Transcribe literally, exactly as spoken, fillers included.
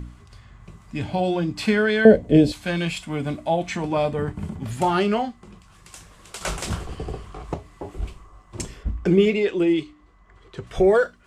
The whole interior is finished with an ultra leather vinyl. Immediately to port,